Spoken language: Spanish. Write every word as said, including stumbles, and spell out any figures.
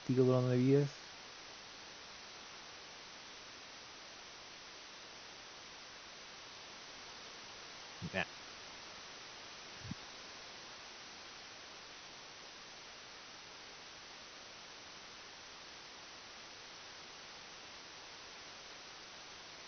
Digo, ¿por dónde vives? Nah.